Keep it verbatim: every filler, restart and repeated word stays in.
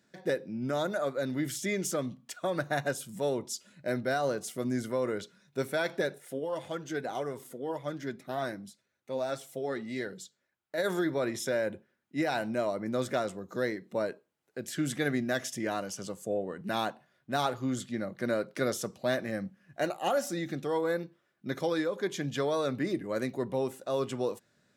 that none of, and we've seen some dumbass votes and ballots from these voters, the fact that four hundred out of four hundred times the last four years, everybody said, yeah, no, I mean, those guys were great, but it's who's going to be next to Giannis as a forward, not not who's, you know, gonna gonna supplant him. And honestly, you can throw in Nikola Jokic and Joel Embiid, who I think were both eligible